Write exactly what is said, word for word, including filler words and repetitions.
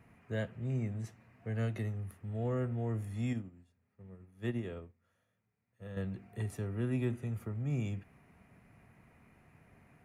That means we're now getting more and more views from our video, and it's a really good thing for me.